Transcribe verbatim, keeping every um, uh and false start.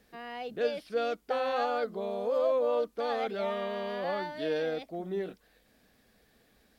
Без святого алтаря, где кумир